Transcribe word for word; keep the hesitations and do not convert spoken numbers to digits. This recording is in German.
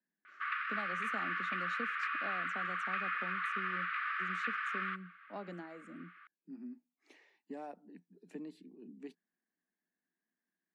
Genau, das ist ja eigentlich schon der Shift, äh, das war unser zweiter Punkt, zu diesem Shift zum Organizing. Mhm. Ja, finde ich wichtig.